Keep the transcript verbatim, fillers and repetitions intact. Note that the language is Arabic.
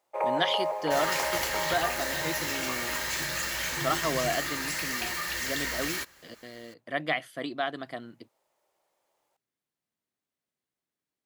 من ناحية Arnold Schwarzenegger بقى فأنا شايف إنه بصراحة هو قدّم موسم جامد أوي، آآ رجّع الفريق بعد ما كان